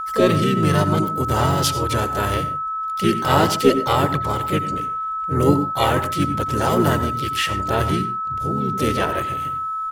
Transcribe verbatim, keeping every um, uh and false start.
कर ही मेरा मन उदास हो जाता है कि आज के आर्ट मार्केट में लोग आर्ट की बदलाव लाने की क्षमता ही भूलते जा रहे हैं।